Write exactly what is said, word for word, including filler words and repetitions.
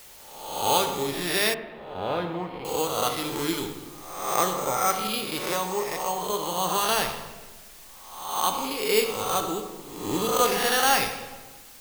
হয় গৈছে, হয় মোৰ টিকট বাতিল কৰিলোঁ আৰু টকাখিনি এতিয়া মোৰ একাউণ্টত জমা হোৱা নাই। আপুনি এই কথাটো গুৰুত্ব দিছেনে নাই?